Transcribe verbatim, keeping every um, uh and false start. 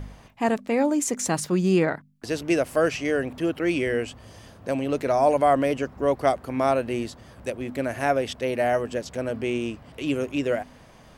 had a fairly successful year. This will be the first year in two or three years that when you look at all of our major row crop commodities that we're going to have a state average that's going to be either either